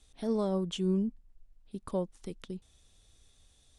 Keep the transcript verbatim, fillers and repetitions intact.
"Hello, June," he called thickly.